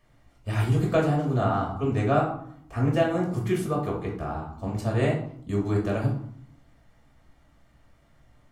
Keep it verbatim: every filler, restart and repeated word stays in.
야, 이렇게까지 하는구나. 그럼 내가 당장은 굽힐 수밖에 없겠다. 검찰의 요구에 따라